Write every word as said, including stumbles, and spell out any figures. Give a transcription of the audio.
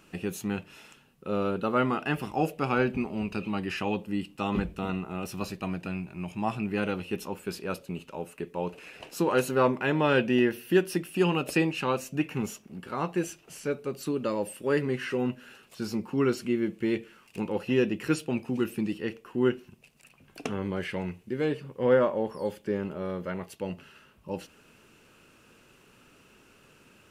Ich hätte es mir äh, dabei mal einfach aufbehalten und hätte mal geschaut, wie ich damit dann, also was ich damit dann noch machen werde, habe ich jetzt auch fürs Erste nicht aufgebaut. So, also wir haben einmal die vierzig vierhundertzehn Charles Dickens Gratis Set dazu, darauf freue ich mich schon. Das ist ein cooles G W P und auch hier die Christbaumkugel finde ich echt cool. Äh, mal schauen, die werde ich heuer auch auf den äh, Weihnachtsbaum auf.